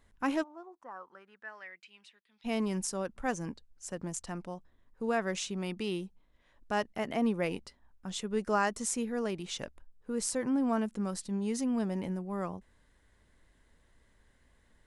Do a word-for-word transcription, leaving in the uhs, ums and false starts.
I have little doubt Lady Belair deems her companion so at present, said Miss Temple, whoever she may be, but at any rate, I shall be glad to see her ladyship, who is certainly one of the most amusing women in the world.